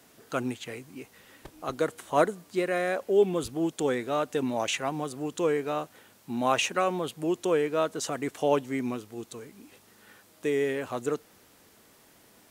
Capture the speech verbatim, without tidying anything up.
करनी चाहिए। अगर फ़र्द जिहड़ा है वो मजबूत होएगा तो मुआशरा मजबूत होएगा, मुआशरा मजबूत होएगा तो साडी फौज भी मजबूत होएगी। तो हज़रत